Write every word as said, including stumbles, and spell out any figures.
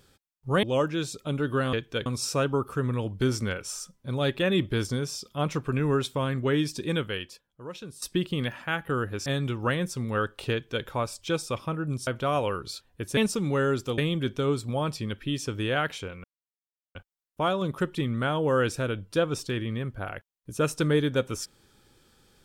Rain, the largest underground hit that on cybercriminal business. And like any business, entrepreneurs find ways to innovate. A Russian-speaking hacker has ended a ransomware kit that costs just one hundred five dollars. Its ransomware is aimed at those wanting a piece of the action. File encrypting malware has had a devastating impact. It's estimated that the